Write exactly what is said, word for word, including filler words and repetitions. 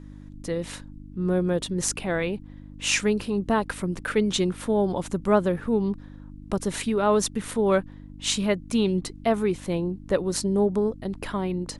"Div," murmured Miss Carey, shrinking back from the cringing form of the brother whom, but a few hours before, she had deemed everything that was noble and kind.